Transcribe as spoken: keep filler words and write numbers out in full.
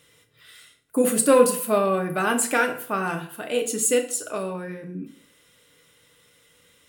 god forståelse for varens gang fra, fra A til Z, og, øh,